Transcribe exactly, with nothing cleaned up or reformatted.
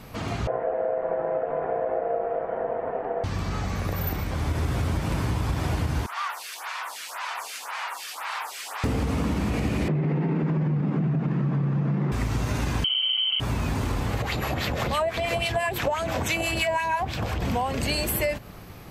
Oi meninas, bom dia! Bom dia,